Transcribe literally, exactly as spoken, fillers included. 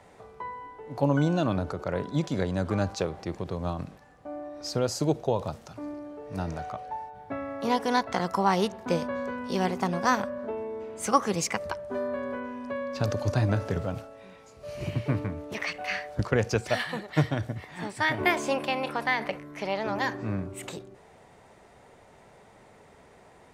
このみんなの中からユキがいなくなっちゃうっていうことが、それはすごく怖かったの。なんだかいなくなったら怖いって言われたのがすごく嬉しかった。ちゃんと答えになってるかなよかったこれやっちゃったそうそうやって真剣に答えてくれるのが好き、うん